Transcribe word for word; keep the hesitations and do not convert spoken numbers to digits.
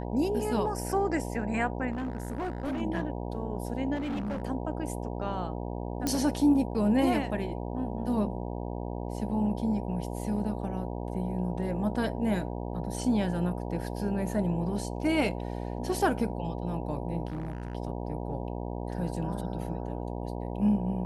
人間もそうですよね。やっぱりなんかすごい高齢になるとそれなりにこうタンパク質とかそうそう筋肉をね、ねやっぱり、うんうん、脂肪も筋肉も必要だからっていうのでまたねあとシニアじゃなくて普通の餌に戻してそしたら結構またなんか元気になってきたっていうか体重もちょっと増えたりとかして、うんうん